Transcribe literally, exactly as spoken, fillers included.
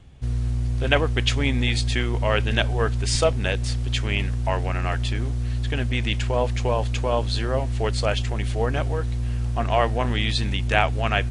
The network between these two are the network, the subnet between R one and R two. It's going to be the twelve twelve twelve zero forward slash twenty-four network. On R one we're using the D A T one I P